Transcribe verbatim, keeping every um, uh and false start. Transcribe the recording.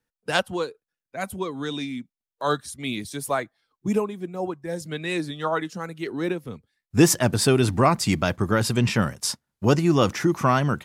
That's what that's what really irks me. It's just like, we don't even know what Desmond is, and you're already trying to get rid of him. This episode is brought to you by Progressive Insurance. Whether you love true crime or